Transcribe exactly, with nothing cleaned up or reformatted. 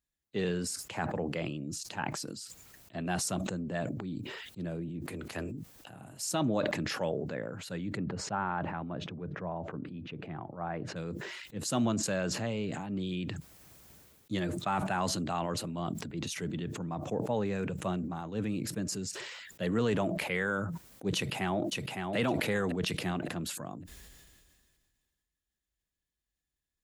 is capital gains taxes. And that's something that we, you know, you can, can uh, somewhat control there. So you can decide how much to withdraw from each account, right? So if someone says, hey, I need, you know, five thousand dollars a month to be distributed from my portfolio to fund my living expenses, they really don't care which account, which account, they don't care which account it comes from.